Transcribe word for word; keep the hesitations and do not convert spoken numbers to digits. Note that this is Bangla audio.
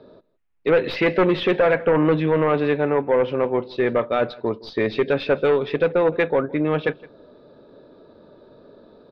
এবার সে তো নিশ্চয়ই তার একটা অন্য জীবনও আছে যেখানে ও পড়াশোনা করছে বা কাজ করছে, সেটার সাথেও সেটাতেও ওকে কন্টিনিউয়াস।